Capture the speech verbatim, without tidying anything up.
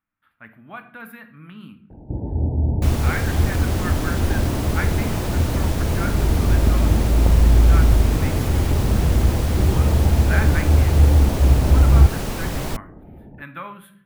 Like, what does it mean? I understand the part where it says, I hate the world for judgment so that those not make me. That I get. What about the second part? And those